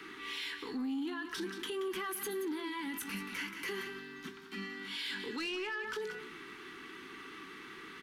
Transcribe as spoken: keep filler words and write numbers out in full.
We are clicking castanets. We are clicking.